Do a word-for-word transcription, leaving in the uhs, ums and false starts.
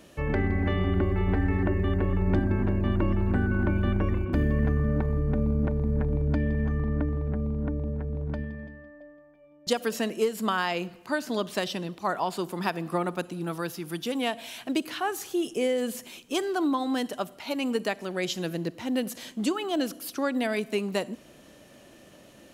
Jefferson is my personal obsession, in part also from having grown up at the University of Virginia. And because he is, in the moment of penning the Declaration of Independence, doing an extraordinary thing that